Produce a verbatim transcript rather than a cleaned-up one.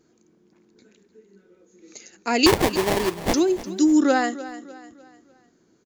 алиса говорит джой дура